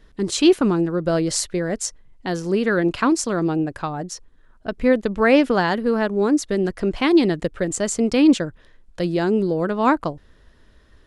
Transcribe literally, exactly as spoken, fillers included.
And chief among the rebellious spirits, as leader and counselor among the Cods, appeared the brave lad who had once been the companion of the princess in danger, the young Lord of Arkell.